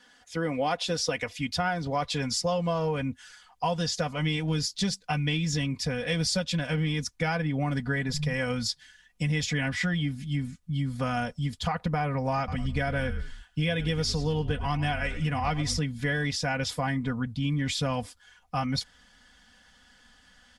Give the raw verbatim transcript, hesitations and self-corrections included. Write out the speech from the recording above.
through and watched this like a few times, watch it in slow-mo and all this stuff. I mean, it was just amazing to, it was such an, I mean, it's got to be one of the greatest K Os in history. And I'm sure you've, you've, you've, uh, you've talked about it a lot, but you gotta, you gotta give us a little bit on that. I, you know, obviously very satisfying to redeem yourself. Um,